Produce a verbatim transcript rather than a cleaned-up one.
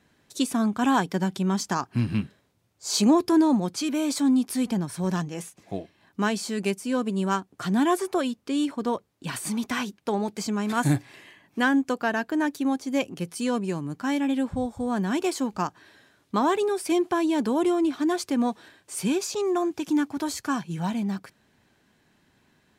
キキさんからいただきました、うんうん、仕事のモチベーションについての相談です。毎週月曜日には必ずと言っていいほど休みたいと思ってしまいますなんとか楽な気持ちで月曜日を迎えられる方法はないでしょうか。周りの先輩や同僚に話しても精神論的なことしか言われなく